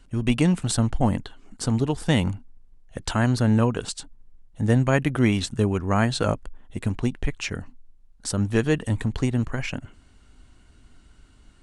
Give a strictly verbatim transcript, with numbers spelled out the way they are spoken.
You will begin from some point, some little thing, at times unnoticed, and then by degrees there would rise up a complete picture, some vivid and complete impression.